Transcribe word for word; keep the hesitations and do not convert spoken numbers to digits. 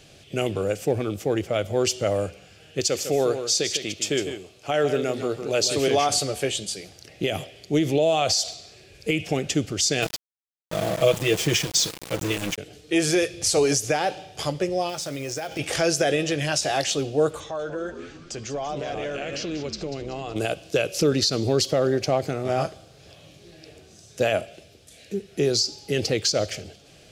number at four hundred forty-five horsepower. It's a four sixty-two. Higher the number, less efficient. So we lost some efficiency. Yeah, we've lost eight point two percent uh, of the efficiency of the engine. Is it, so is that pumping loss? I mean, is that because that engine has to actually work harder to draw yeah, that air? Actually, in? What's going on, that, that thirty-some horsepower you're talking about, uh-huh. that is intake suction.